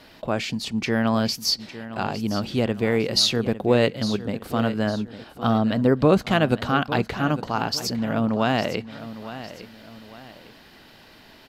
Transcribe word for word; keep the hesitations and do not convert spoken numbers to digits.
questions from journalists. Uh, you know, he had a very acerbic wit and would make fun of them. Um, and they're both kind of icon iconoclasts in their own way.